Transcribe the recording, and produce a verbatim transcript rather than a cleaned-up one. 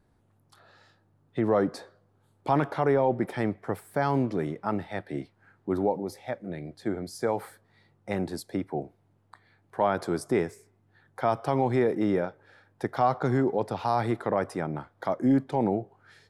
He wrote, Pana Kareao became profoundly unhappy with what was happening to himself and his people. Prior to his death, ka tangohia ia te kākahu o te hāhi karaiti ana, ka ū tonu